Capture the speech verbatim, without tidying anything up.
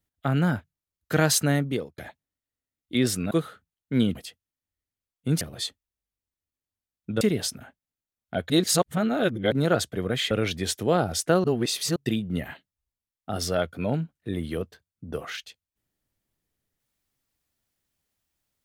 Она — красная белка. Из знаков не быть. Интересно. Да интересно. А Клельцов она не раз превращает Рождества, а осталось все три дня. А за окном льет дождь.